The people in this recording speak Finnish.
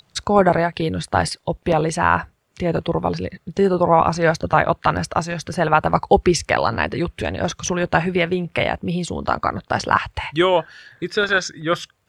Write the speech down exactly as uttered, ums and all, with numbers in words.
skoodaria kiinnostaisi oppia lisää tietoturva-asioista tai ottaa näistä asioista selvää tai vaikka opiskella näitä juttuja, niin olisiko sulla jotain hyviä vinkkejä, että mihin suuntaan kannattaisi lähteä? Joo, itse asiassa jos